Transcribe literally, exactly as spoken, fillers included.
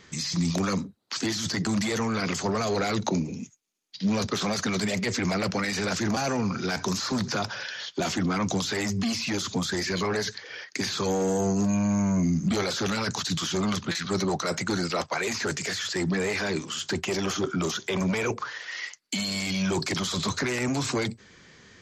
y sin ninguna... Fíjese usted que hundieron la reforma laboral con unas personas que no tenían que firmar la ponencia, la firmaron, la consulta la firmaron con seis vicios, con seis errores que son violaciones a la Constitución y los principios democráticos de transparencia, ética. Si usted me deja, si usted quiere los, los enumero. Y lo que nosotros creemos fue